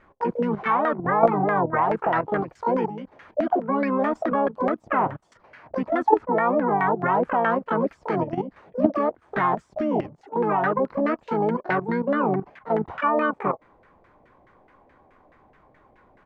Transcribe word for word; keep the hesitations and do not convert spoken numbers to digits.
If you had wall-to-wall Wi-Fi from Xfinity, you could worry less about dead spots. Because with wall-to-wall Wi-Fi from Xfinity, you get fast speeds, reliable connection in every room, and powerful